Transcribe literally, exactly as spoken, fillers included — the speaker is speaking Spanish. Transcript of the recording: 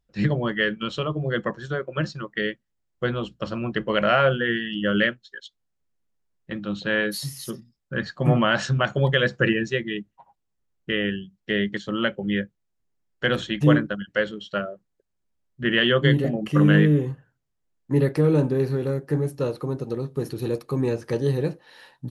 Entonces, como que no es solo como que el propósito de comer, sino que pues nos pasamos un tiempo agradable y hablemos y eso. Entonces, su- es como más, más como que la experiencia que, que, el, que, que solo la comida. Pero sí, Sí, cuarenta mil pesos, está, diría yo que como mira un promedio. que, mira que hablando de eso, era que me estabas comentando los puestos y las comidas callejeras.